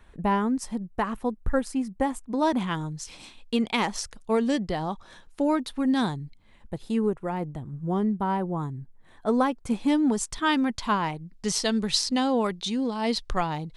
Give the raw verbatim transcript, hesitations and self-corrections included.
Bounds had baffled Percy's best bloodhounds. In Esk or Lydell, fords were none, but he would ride them one by one. Alike to him was time or tide, December snow or July's pride.